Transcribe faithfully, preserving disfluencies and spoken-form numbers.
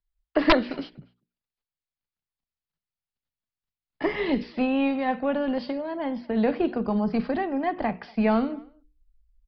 Sí, me acuerdo, lo llevaban al zoológico como si fueran una atracción.